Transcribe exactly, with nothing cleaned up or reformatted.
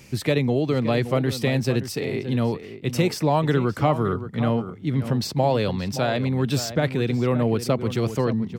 who's getting older in life understands that it's, you know, it takes longer to recover, you know, even from small ailments. I mean, we're just speculating. We don't know what's up with Joe Thornton.